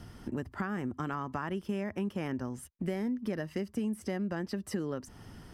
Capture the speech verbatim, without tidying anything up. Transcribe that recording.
with Prime on all body care and candles. Then get a fifteen-stem bunch of tulips